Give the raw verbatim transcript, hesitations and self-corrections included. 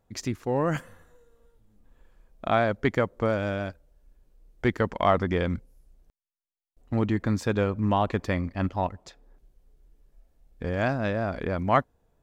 sixty-four. I pick up uh, pick up art again. Would you consider marketing and art? Yeah, yeah, yeah. Mark.